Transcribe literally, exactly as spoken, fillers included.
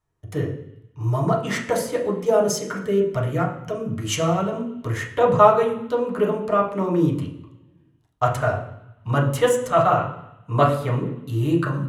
यत् मम इष्टस्य उद्यानस्य कृते पर्याप्तं विशालं पृष्ठभागयुक्तं गृहं प्राप्नोमि इति, अथ मध्यस्थः मह्यम् एकं